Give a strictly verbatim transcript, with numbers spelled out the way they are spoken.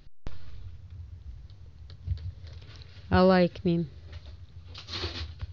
а like me